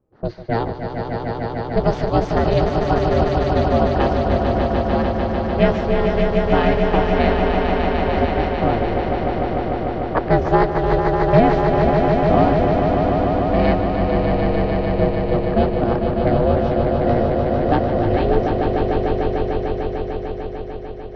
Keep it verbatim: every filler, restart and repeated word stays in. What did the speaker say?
social. Se você gostaria de fazer uma colocação no telefone, e assim ele vai fazer a casaca dessa história é do campo até hoje da